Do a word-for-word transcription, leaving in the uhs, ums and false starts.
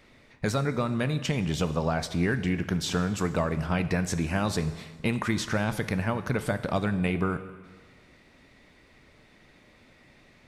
has undergone many changes over the last year due to concerns regarding high-density housing, increased traffic, and how it could affect other neighbor